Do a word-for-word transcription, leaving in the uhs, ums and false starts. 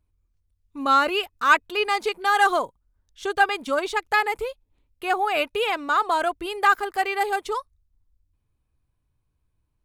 મારી આટલી નજીક ન રહો! શું તમે જોઈ શકતા નથી કે હું એટીએમમાં મારો પિન દાખલ કરી રહ્યો છું?